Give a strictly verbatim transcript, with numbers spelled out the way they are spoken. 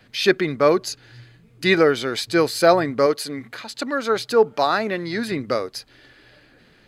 shipping boats. Dealers are still selling boats, and customers are still buying and using boats.